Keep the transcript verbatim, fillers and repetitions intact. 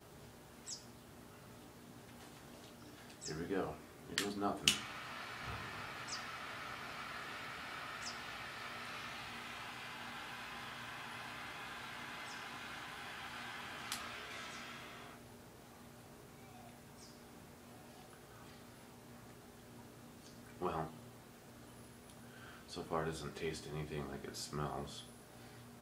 Here we go. Here goes nothing. Well, so far it doesn't taste anything like it smells.